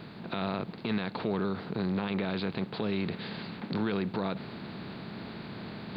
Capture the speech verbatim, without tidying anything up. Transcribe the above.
uh, in that quarter. Uh, nine guys, I think, played, really brought